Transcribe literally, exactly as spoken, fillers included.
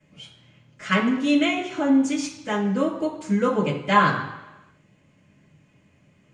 간 김에 현지 식당도 꼭 둘러보겠다.